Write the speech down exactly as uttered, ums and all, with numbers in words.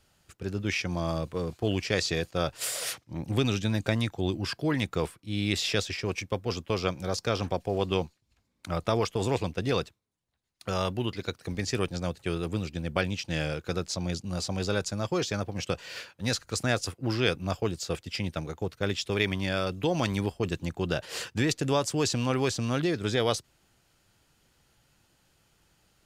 в предыдущем э, получасе, это вынужденные каникулы у школьников. И сейчас еще чуть попозже тоже расскажем по поводу э, того, что взрослым-то делать. Будут ли как-то компенсировать, не знаю, вот эти вынужденные больничные, когда ты самоиз... на самоизоляции находишься. Я напомню, что несколько красноярцев уже находятся в течение там какого-то количества времени дома, не выходят никуда. двести двадцать восемь ноль восемь ноль девять. Друзья, вас